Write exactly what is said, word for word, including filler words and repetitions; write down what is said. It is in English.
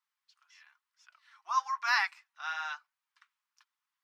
Yeah. So. Well, we're back. Uh,